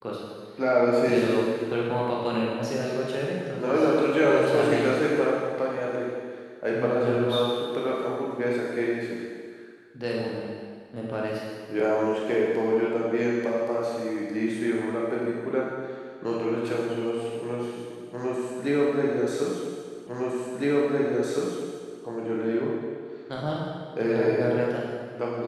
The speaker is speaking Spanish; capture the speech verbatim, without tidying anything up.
cosa. Claro, sí. Pero, pero como para ponerme a hacer algo chévere, No, y entonces nosotros llevamos cositas exagero. ahí para acompañarle. Ahí para hacer una Nosotros super hamburguesa que dice. de una, me parece. Llevamos que pollo también, papas y listo, y vemos la película. Nosotros le echamos unos, unos, unos League of Legends, unos League of Legends, como yo le digo. Ajá, la Eh, garreta. la